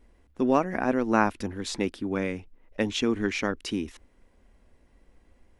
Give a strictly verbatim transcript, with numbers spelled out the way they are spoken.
The water adder laughed in her snaky way and showed her sharp teeth.